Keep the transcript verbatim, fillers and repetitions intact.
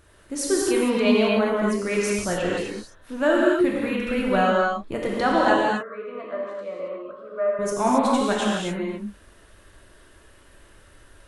This was giving Daniel one of his greatest pleasures, for though he could read pretty well, yet the double effort of reading and understanding what he read was almost too much for him.